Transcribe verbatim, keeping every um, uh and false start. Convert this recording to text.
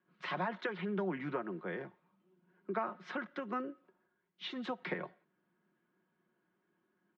자발적 행동을 유도하는 거예요. 그러니까 설득은 신속해요.